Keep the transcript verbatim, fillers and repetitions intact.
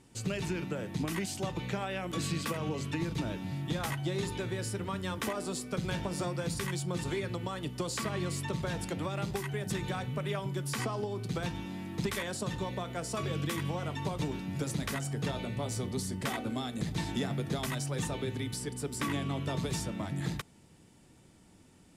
Nedzirdēt, man viss labi kājām, es izvēlos dirnēt. Jā, ja izdevies ar maņām pazust, tad nepazaudēsim vismaz vienu maņu to sajust, tāpēc, kad varam būt priecīgāki par jaungadu salūtu, bet tikai esot kopā kā sabiedrība varam pagūt. Tas nekas, ka kādam pazudusi kāda maņa. Jā, bet galvenais, lai sabiedrības sirdsapziņai nav tā besamaņa.